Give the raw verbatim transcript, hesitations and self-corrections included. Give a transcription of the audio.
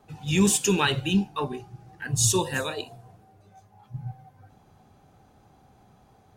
used to my being away, and so have I.